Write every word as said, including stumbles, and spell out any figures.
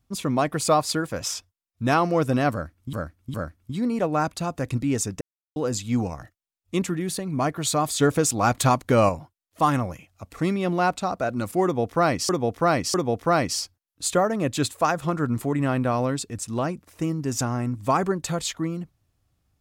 from Microsoft Surface. Now more than ever, you need a laptop that can be as adaptable as you are. Introducing Microsoft Surface Laptop Go. Finally, a premium laptop at an affordable price. Affordable price. Affordable price. Starting at just five hundred forty-nine dollars, its light, thin design, vibrant touchscreen,